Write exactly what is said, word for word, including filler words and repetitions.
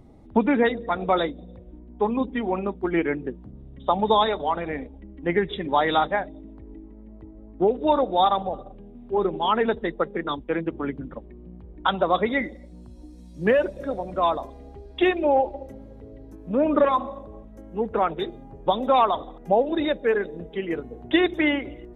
புதுகை பண்பலை தொண்ணூத்தி ஒன்னு புள்ளி ரெண்டு சமுதாய வானொலி நிகழ்ச்சியின் வாயிலாக ஒவ்வொரு வாரமும் ஒரு மாநிலத்தை பற்றி நாம் தெரிந்து கொள்கின்றோம். அந்த வகையில் மேற்கு வங்காளம் கிமு மூன்றாம் நூற்றாண்டில் வங்காளம் மௌரிய பேரின் கீழ் இருந்தது. கிபி